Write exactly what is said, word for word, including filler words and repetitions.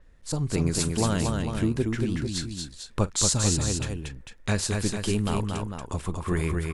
Something is flying through the trees, but silent, as if it came out of a grave.